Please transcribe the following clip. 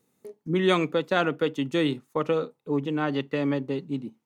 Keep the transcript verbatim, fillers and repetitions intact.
million peccaɗo pecce joyi photo ujunnaje temedde ɗiɗi